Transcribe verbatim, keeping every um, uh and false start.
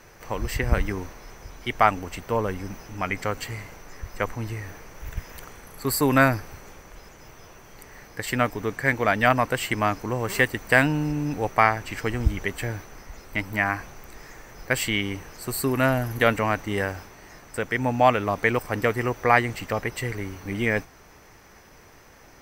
họ lúc xưa họ dù ít bàn của chị tôi là dù mà đi cho chơi cho phong dư su su nè cái xin nói của tôi khen của lại nhớ nó tới chỉ mà của lúc họ xe chỉ trắng ô pa chỉ cho dùng gì để chơi nhà nhà cái gì su su nè dọn trong hạt tiề giờ bé mò mò lại lò bé lúc hoàn giao thì lúc play nhưng chỉ cho bé chơi lì nếu như